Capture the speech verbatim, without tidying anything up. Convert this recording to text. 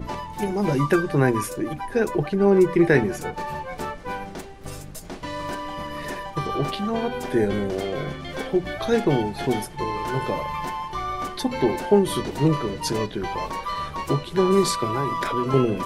まだ行ったことないんですけど、一回沖縄に行ってみたいんですよ。なんか沖縄って、あの、北海道もそうですけど、なんか、ちょっと本州と文化が違うというか、沖縄にしかない食べ物